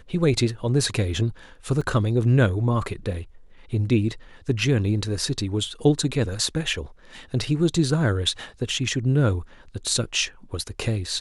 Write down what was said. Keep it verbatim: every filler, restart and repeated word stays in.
He waited, on this occasion, for the coming of no market day. Indeed, the journey into the city was altogether special, and he was desirous that she should know that such was the case.